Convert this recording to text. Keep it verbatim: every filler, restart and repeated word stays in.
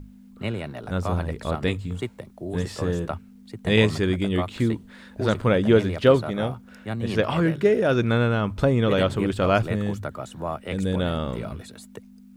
Neljännellä kahdeksan, oh, thank you. Sitten kuusitoista, sitten kolmekymmentäkaksi, kuusikymmentäneljä ja niin edelleen. Oh, you're gay? I was like, no, no, no, I'm playing. You know, like, I was so used to laughing. Letkusta kasvaa eksponentiaalisesti.